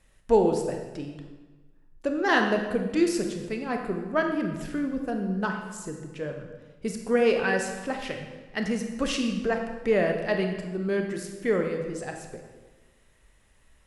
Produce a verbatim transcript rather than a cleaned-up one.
Bores that deed. The man that could do such a thing, I could run him through with a knife, said the German, his grey eyes flashing, and his bushy black beard adding to the murderous fury of his aspect.